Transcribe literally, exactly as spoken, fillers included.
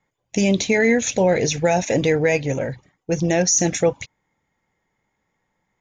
The interior floor is rough and irregular, with no central peak.